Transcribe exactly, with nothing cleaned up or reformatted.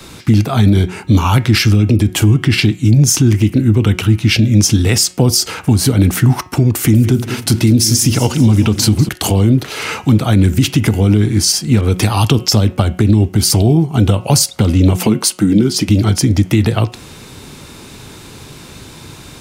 spielt eine magisch wirkende türkische Insel gegenüber der griechischen Insel Lesbos, wo sie einen Fluchtpunkt findet, zu dem sie sich auch immer wieder zurückträumt. Und eine wichtige Rolle ist ihre Theaterzeit bei Benno Besson an der Ostberliner Volksbühne. Sie ging also in die D D R.